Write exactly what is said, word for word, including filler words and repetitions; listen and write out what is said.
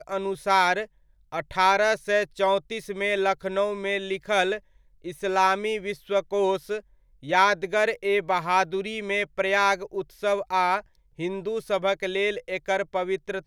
अनुसार अठारह सय चौंतीसमे लखनउमे लिखल इस्लामी विश्वकोश, यादगर ए बहादुरीमे प्रयाग उत्सव आ हिन्दू सभक लेल एकर पवित्रता